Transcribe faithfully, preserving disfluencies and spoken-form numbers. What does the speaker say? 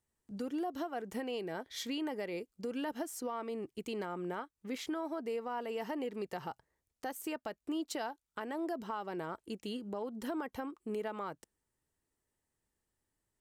दुर्लभवर्धनेन श्रीनगरे दुर्लभस्वामिन् इति नाम्ना विष्णोः देवालयः निर्मितः, तस्य पत्नी च अनङ्गभावना इति बौद्धमठं निरमात्।